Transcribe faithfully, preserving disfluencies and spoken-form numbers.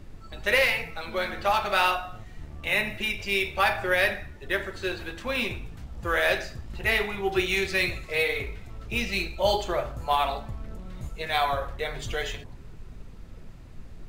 And today I'm going to talk about N P T pipe thread, the differences between threads. Today we will be using a Easy Ultra model in our demonstration.